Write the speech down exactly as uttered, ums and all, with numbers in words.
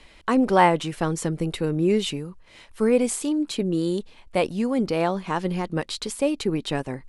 I'm glad you found something to amuse you, for it has seemed to me that you and Dale haven't had much to say to each other.